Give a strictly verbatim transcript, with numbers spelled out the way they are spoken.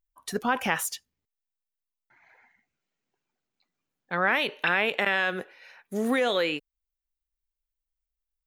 to the podcast. All right. I am really